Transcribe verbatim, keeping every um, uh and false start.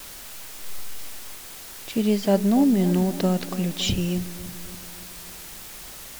через одну минуту отключи